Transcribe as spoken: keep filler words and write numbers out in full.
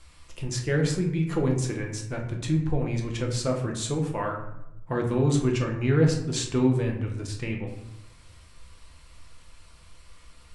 It can scarcely be coincidence that the two ponies which have suffered so far are those which are nearest the stove end of the stable.